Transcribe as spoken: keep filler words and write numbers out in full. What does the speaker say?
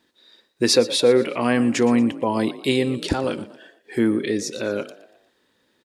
This episode I am joined by Ian Callum, who is a